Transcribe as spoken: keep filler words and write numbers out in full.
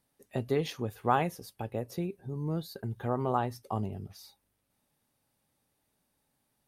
A dish with rice, spaghetti, hummus and caramelized onions.